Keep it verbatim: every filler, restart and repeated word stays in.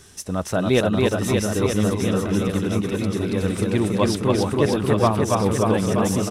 att så här leda leda leda grova språket eller förbannelse och förlänga